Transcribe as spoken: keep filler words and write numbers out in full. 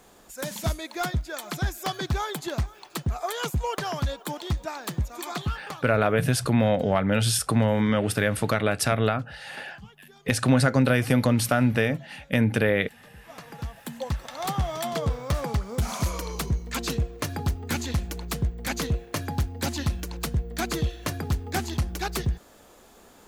Say Sammy Ganja, say Sammy Ganja. Oh, slow down, it couldn't die. Pero a la vez es como, o al menos es como me gustaría enfocar la charla, es como esa contradicción constante entre